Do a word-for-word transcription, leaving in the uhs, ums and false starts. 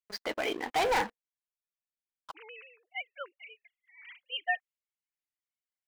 বুঝতে পারি না, তাই না?